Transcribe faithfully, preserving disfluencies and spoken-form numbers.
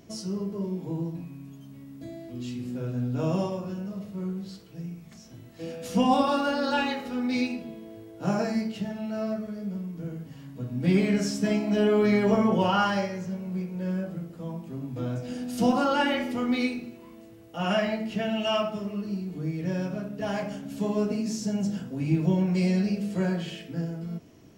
So bold, she fell in love in the first place. For the life of me, I cannot remember what made us think that we were wise and we'd never compromise. For the life of me, I cannot believe we'd ever die for these sins. We were merely freshmen.